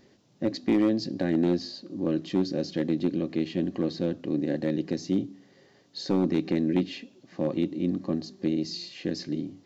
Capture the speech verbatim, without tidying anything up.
Experienced diners will choose a strategic location closer to their delicacy so they can reach for it inconspicuously.